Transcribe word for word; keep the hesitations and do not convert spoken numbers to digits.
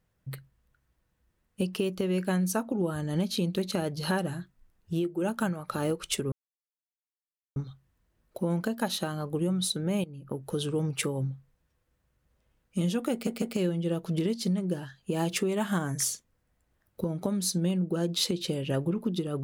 Ekeetebekanisa kurwana n'ekintu ekyagihara yaigura akanwa kaayo kukiruma kwonka ekashanga guri omusumeeni ogukozirwe omu kyoma. Enjoka ekeyongyera kugira ekiniga yacwera ahansi kwonka omusumeeni gwagishekyereera gurikugira